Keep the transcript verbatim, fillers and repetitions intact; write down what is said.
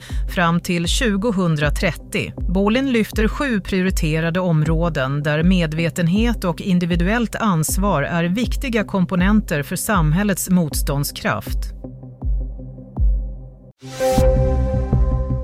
Fram till tjugohundratrettio. Bolin lyfter sju prioriterade områden där medvetenhet och individuellt ansvar är viktiga komponenter för samhällets motståndskraft.